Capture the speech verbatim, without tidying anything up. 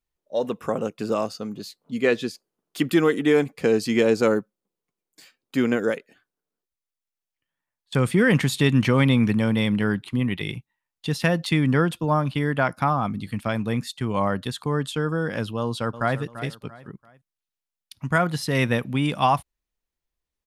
all the product is awesome. Just you guys just keep doing what you're doing because you guys are doing it right. So if you're interested in joining the No Name Nerd community, just head to nerds belong here dot com and you can find links to our Discord server as well as our private Facebook group. I'm proud to say that we offer